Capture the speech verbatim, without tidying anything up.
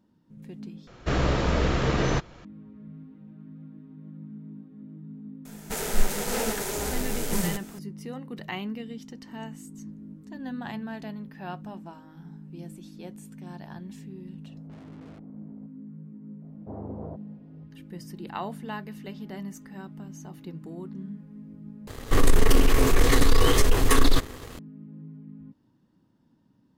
für dich. Wenn du dich in deiner Position gut eingerichtet hast, dann nimm einmal deinen Körper wahr, wie er sich jetzt gerade anfühlt. Spürst du die Auflagefläche deines Körpers auf dem Boden?